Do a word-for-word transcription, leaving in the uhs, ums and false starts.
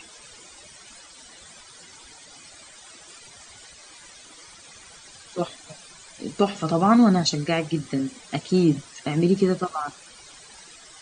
تحفة. تحفة طبعا، وانا هشجعك جدا اكيد. اعملي كده طبعا.